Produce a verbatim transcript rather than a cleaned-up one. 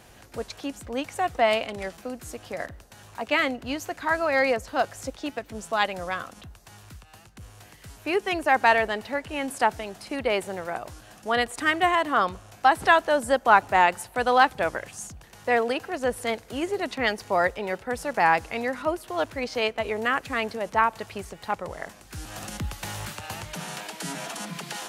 which keeps leaks at bay and your food secure. Again, use the cargo area's hooks to keep it from sliding around. Few things are better than turkey and stuffing two days in a row. When it's time to head home, bust out those Ziploc bags for the leftovers. They're leak-resistant, easy to transport in your purse or bag, and your host will appreciate that you're not trying to adopt a piece of Tupperware.